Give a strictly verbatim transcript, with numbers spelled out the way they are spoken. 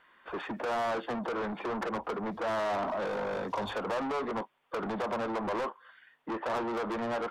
necesita esa intervención que nos permita eh, conservarlo, que nos permita ponerlo en valor, y estas ayudas vienen a